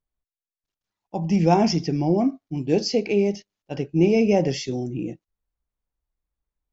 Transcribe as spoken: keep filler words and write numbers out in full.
Op dy woansdeitemoarn ûntdutse ik eat dat ik nea earder sjoen hie.